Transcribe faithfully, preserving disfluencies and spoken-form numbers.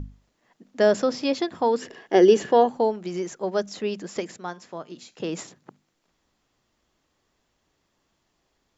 The association holds at least four home visits over three to six months for each case